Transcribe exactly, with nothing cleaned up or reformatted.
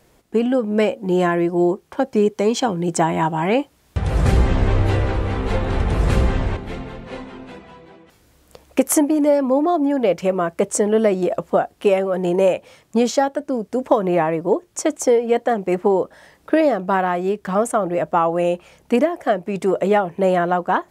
ဘေးလွတ်မဲ့နေရာတွေကိုထွက်ပြေးတိမ်းရှောင်နေကြရပါတယ်ကချင်ပြည်နယ်မိုးမောက်မြို့နယ်ထဲမှာကချင်လွတ်လပ်ရေးအဖွဲ့ K I O အနေနဲ့မြေရှားတတုတူးဖော်နေတာတွေကိုချက်ချင်းရပ်တန့်ပေးဖို့ခရစ်ယာန်ဘာသာရေးခေါင်းဆောင်တွေအပါအဝင်ဒေသခံပြည်သူအယောက်နှစ်ရာလောက်က